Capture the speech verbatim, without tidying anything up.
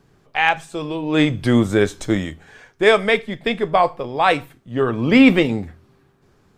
Absolutely do this to you. They'll make you think about the life you're leaving